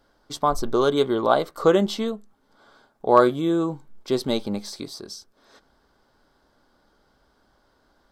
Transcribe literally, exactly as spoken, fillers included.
responsibility of your life? Couldn't you? Or are you just making excuses?